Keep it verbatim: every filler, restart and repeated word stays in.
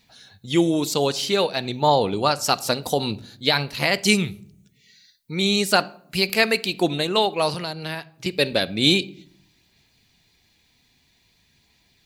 you social animal หรือว่าสัตว์สังคมอย่างแท้จริงมีสัตว์เพียงแค่ไม่กี่กลุ่มในโลกเราเท่านั้นนะฮะที่เป็นแบบนี้